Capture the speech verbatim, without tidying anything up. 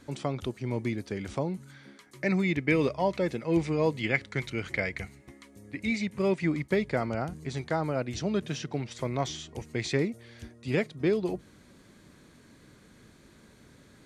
ontvangt op je mobiele telefoon en hoe je de beelden altijd en overal direct kunt terugkijken. De Easy ProView I P-camera is een camera die zonder tussenkomst van N A S of P C direct beelden op